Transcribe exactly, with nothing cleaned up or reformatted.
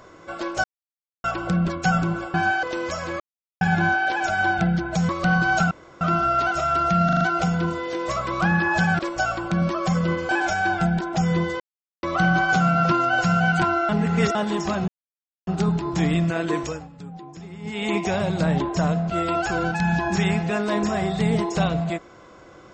बन्दुक दुई नाले बन्दुक मृगलाई ताकेको मृगलाई मैले ताके